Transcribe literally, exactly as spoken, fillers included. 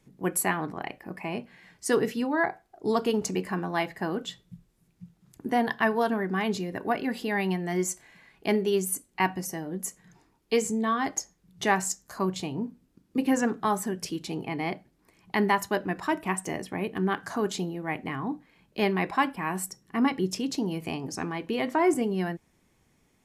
would sound like, okay? So if you're looking to become a life coach, then I want to remind you that what you're hearing in these, in these episodes is not just coaching, because I'm also teaching in it. And that's what my podcast is, right? I'm not coaching you right now. In my podcast, I might be teaching you things. I might be advising you. And